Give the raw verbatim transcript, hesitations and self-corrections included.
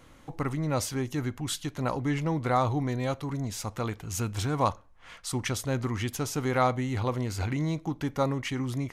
První na světě vypustit na oběžnou dráhu miniaturní satelit ze dřeva. Současné družice se vyrábějí hlavně z hliníku, titanu či různých